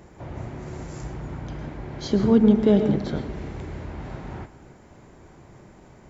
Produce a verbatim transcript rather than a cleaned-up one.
сегодня пятница